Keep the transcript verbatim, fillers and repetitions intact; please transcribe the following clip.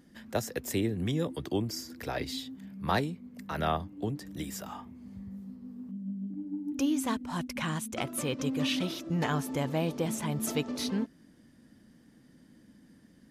Das erzählen mir und uns gleich Mai, Anna und Lisa. Dieser Podcast erzählt dir Geschichten aus der Welt der Science Fiction